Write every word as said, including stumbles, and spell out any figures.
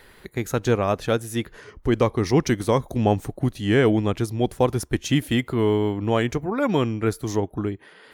că exagerat și alții zic, păi dacă joci exact cum am făcut eu în acest mod foarte specific, nu ai nicio problemă în restul jocului.